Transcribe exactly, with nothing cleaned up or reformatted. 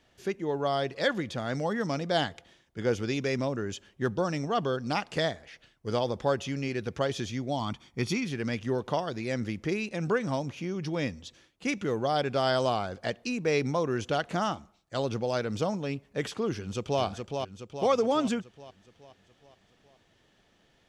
Fit your ride every time or your money back. Because with eBay Motors, you're burning rubber, not cash. With all the parts you need at the prices you want, it's easy to make your car the M V P and bring home huge wins. Keep your ride or die alive at ebay motors dot com. Eligible items only. Exclusions apply. For the ones who...